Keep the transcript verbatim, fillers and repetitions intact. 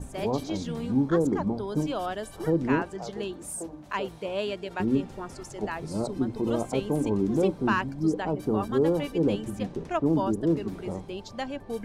sete de junho, às quatorze horas, na Casa de Leis. A ideia é debater com a sociedade sul-mato-grossense os impactos da reforma da Previdência proposta pelo presidente da República